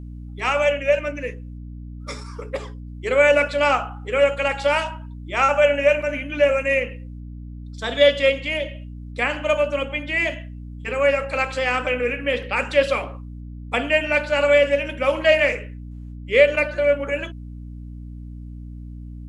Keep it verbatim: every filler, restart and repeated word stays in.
యాభై రెండు వేల మందిని ఇరవై లక్షల ఇరవై ఒక్క లక్ష యాభై రెండు వేల మంది ఇండ్లు లేవని సర్వే చేయించి కేంద్ర ప్రభుత్వం ఒప్పించి ఇరవై ఒక్క లక్ష యాభై రెండు వేలు మేము స్టార్ట్ చేసాం. పన్నెండు లక్షల అరవై ఐదు వేలు గ్రౌండ్ అయినాయి. ఏడు లక్షల ఇరవై మూడు వేలు